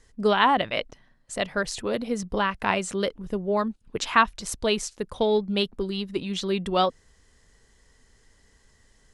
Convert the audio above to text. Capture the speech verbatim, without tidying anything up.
"Glad of it," said Hurstwood, his black eyes lit with a warmth which half displaced the cold make-believe that usually dwelt